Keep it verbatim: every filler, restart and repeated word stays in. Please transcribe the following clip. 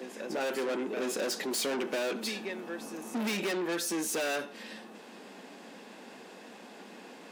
as not everyone is as concerned about vegan versus vegan versus uh,